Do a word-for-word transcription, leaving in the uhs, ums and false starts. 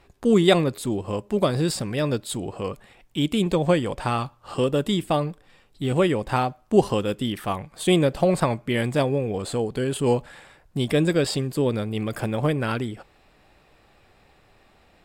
不一样的组合，不管是什么样的组合，一定都会有它合的地方，也会有它不合的地方。所以呢，通常别人这样问我的时候，我都会说，你跟这个星座呢，你们可能会哪里